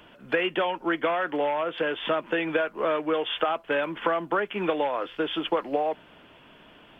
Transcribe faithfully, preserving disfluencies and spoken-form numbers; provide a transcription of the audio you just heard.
they don't regard laws as something that uh, will stop them from breaking the laws. This is what law